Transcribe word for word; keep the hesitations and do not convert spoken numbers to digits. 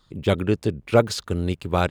جھگڑٕ تہٕ ڈرگس کٕننٕکۍ